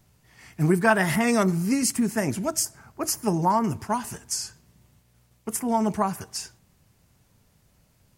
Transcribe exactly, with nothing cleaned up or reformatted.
And we've got to hang on these two things. What's, what's the law and the prophets? What's the law and the prophets?